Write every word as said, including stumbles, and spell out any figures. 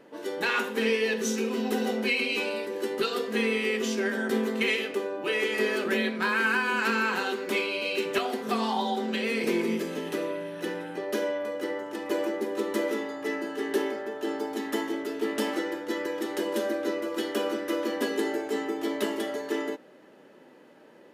Not fit to be the picture kept wearing my knee. Don't call me.